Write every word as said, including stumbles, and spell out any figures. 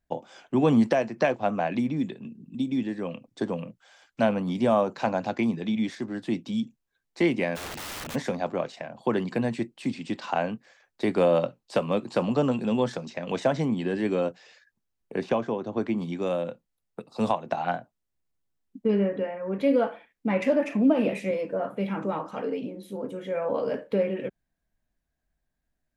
如果你贷贷款买利率的利率的这种这种，那么你一定要看看他给你的利率是不是最低，这一点能省下不少钱。或者你跟他去具体去谈这个怎么怎么个能能够省钱，我相信你的这个呃销售他会给你一个很好的答案。对对对，我这个买车的成本也是一个非常重要考虑的因素，就是我对